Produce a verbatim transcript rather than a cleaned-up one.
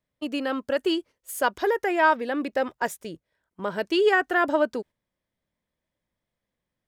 दिनं प्रति सफलतया विलम्बितम् अस्ति, महती यात्रा भवतु।